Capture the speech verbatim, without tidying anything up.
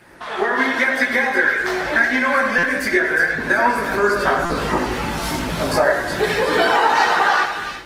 Where we get together. Now, you know what, living together, that was the first time. I'm sorry.